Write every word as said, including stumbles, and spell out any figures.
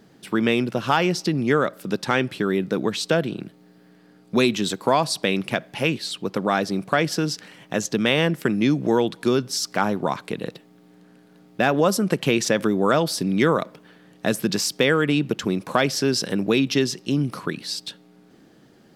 remained the highest in Europe for the time period that we're studying. Wages across Spain kept pace with the rising prices as demand for New World goods skyrocketed. That wasn't the case everywhere else in Europe, as the disparity between prices and wages increased.